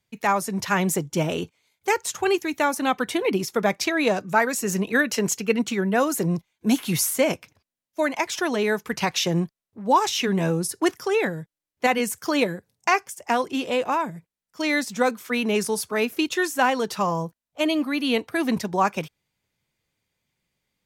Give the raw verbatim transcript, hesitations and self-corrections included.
thousand times a day. That's twenty-three thousand opportunities for bacteria, viruses, and irritants to get into your nose and make you sick. For an extra layer of protection, wash your nose with Xlear. That is Xlear, X L E A R. Xlear's drug-free nasal spray features xylitol, an ingredient proven to block adhesion.